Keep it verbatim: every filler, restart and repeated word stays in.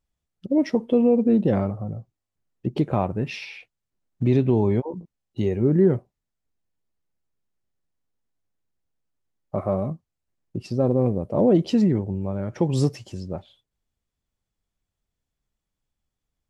Ama çok da zor değil yani hani. İki kardeş. Biri doğuyor, diğeri ölüyor. Aha. İkizlerden zaten. Ama ikiz gibi bunlar ya. Çok zıt ikizler.